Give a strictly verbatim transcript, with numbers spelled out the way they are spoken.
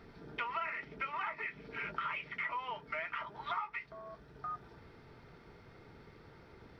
The lettuce, the lettuce! Ice cold, man. I love it.